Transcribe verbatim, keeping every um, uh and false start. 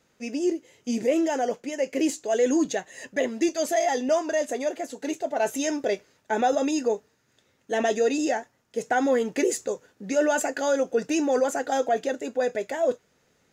vivir y vengan a los pies de Cristo. Aleluya. Bendito sea el nombre del Señor Jesucristo para siempre. Amado amigo, la mayoría que estamos en Cristo, Dios lo ha sacado del ocultismo, lo ha sacado de cualquier tipo de pecado.